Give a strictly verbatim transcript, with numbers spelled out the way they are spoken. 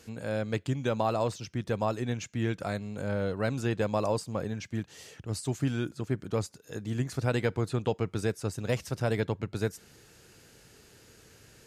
äh, McGinn, der mal außen spielt, der mal innen spielt, ein äh, Ramsey, der mal außen, mal innen spielt. Du hast so viel, so viel, du hast die Linksverteidigerposition doppelt besetzt, du hast den Rechtsverteidiger doppelt besetzt.